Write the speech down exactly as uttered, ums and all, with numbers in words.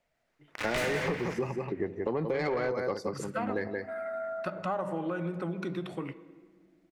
ايوه بالظبط كده. طب انت طب ايه انت ايه هواياتك هواياتك اصلا، اصلا بس بتعمل تعرف ايه؟ ت- تعرف والله ان انت ممكن تدخل